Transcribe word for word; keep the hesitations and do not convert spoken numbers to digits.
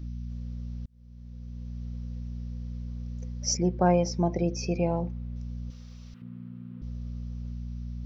Слепая смотреть сериал.